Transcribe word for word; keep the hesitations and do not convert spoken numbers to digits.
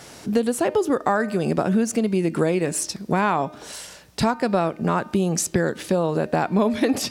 The disciples were arguing about who's going to be the greatest. Wow. Talk about not being Spirit-filled at that moment.